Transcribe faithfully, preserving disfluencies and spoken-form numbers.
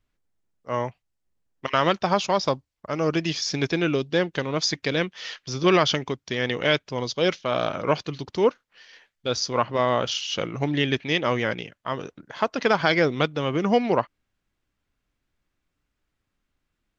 اه، ما انا عملت حشو عصب. انا اوريدي في السنتين اللي قدام كانوا نفس الكلام، بس دول عشان كنت يعني وقعت وانا صغير فرحت للدكتور، بس وراح بقى شالهم لي الاتنين، او يعني عمل حتى كده حاجه ماده ما بينهم وراح.